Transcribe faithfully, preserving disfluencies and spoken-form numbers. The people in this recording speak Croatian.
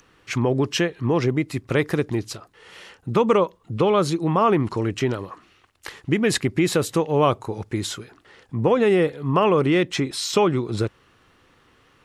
moguće može biti prekretnica. Dobro dolazi u malim količinama. Biblijski pisac to ovako opisuje. Bolje je malo riječi solju za